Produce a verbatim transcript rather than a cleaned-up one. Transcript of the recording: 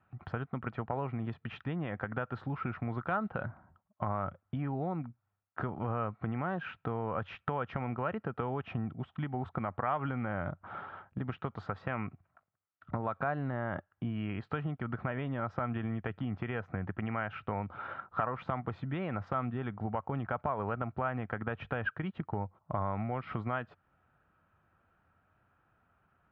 Абсолютно противоположное есть впечатление, когда ты слушаешь музыканта, и он понимаешь, что то, о чем он говорит, это очень либо узконаправленное, либо что-то совсем локальное, и источники вдохновения на самом деле не такие интересные. Ты понимаешь, что он хорош сам по себе и на самом деле глубоко не копал. И в этом плане, когда читаешь критику, можешь узнать